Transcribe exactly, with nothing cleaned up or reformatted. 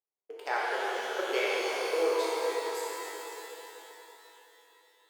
captain of the game.